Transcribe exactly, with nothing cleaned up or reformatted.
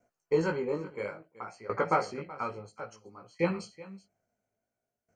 És evident que, passi el que passi, els estats comerciants